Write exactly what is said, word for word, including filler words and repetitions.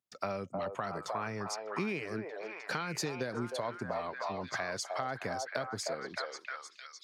of my private clients and content that we've talked about on past podcast episodes.